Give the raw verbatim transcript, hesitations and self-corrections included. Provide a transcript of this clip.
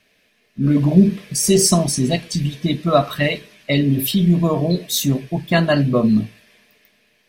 Le groupe cessant ses activités peu après, elles ne figureront sur aucun album.